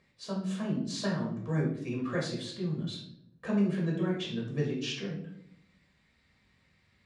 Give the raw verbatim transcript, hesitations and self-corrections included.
Some faint sound broke the impressive stillness, coming from the direction of the village street.